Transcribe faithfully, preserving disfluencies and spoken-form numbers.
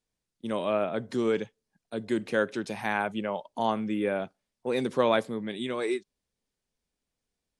you know, a, a good a good character to have, you know, on the uh, well in the pro life movement. You know, it